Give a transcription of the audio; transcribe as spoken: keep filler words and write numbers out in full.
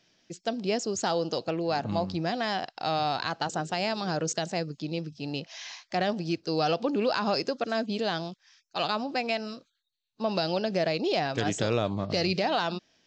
sistem dia susah untuk keluar. Mau Hmm. gimana eh, atasan saya mengharuskan saya begini-begini. Kadang begitu. Walaupun dulu Ahok itu pernah bilang, kalau kamu pengen membangun negara ini ya Dari masuk dalam. ha. dari dalam.